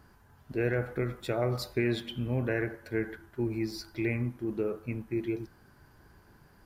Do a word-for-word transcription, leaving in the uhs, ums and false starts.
Thereafter, Charles faced no direct threat to his claim to the imperial throne.